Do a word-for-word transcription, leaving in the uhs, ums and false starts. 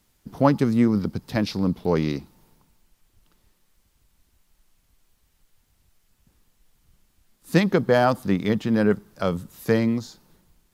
point of view of the potential employee. Think about the Internet of, of Things